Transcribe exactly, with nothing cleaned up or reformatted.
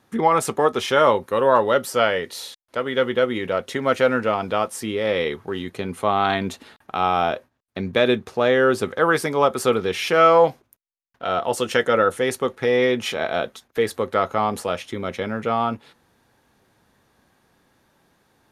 If you want to support the show, go to our website, w w w dot too much energon dot c a, where you can find uh, embedded players of every single episode of this show. Uh, also check out our Facebook page at facebook dot com slash too much energon.